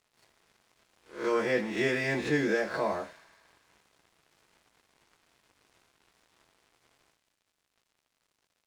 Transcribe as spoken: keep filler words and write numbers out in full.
Go ahead and get into that car.